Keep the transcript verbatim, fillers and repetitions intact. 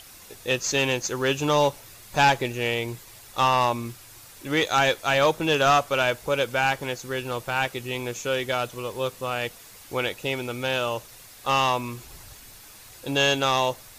it's in its original packaging. Um, we, I, I opened it up, but I put it back in its original packaging to show you guys what it looked like when it came in the mail. Um, and then I'll